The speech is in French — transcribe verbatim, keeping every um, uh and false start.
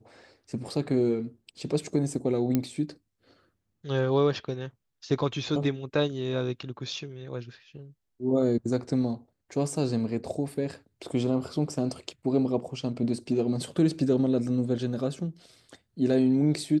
C'est pour ça que, je sais pas si tu connais c'est quoi la wingsuit. Euh, ouais, ouais, je connais. C'est quand tu sautes des montagnes et avec le costume, et ouais, je sais. Ouais, exactement. Tu vois, ça, j'aimerais trop faire. Parce que j'ai l'impression que c'est un truc qui pourrait me rapprocher un peu de Spider-Man. Surtout le Spider-Man là, de la nouvelle génération. Il a une wingsuit.